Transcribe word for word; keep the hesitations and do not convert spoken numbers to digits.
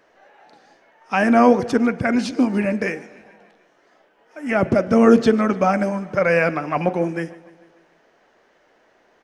ఆయన ఒక చిన్న టెన్షన్ వీడంటే, అయ్యా పెద్దవాడు చిన్నవాడు బాగానే ఉంటారయ్యా, నాకు నమ్మకం ఉంది.